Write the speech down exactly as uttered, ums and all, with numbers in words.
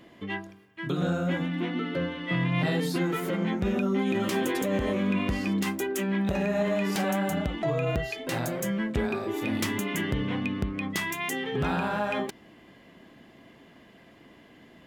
Blood has a familiar taste. As I was out driving my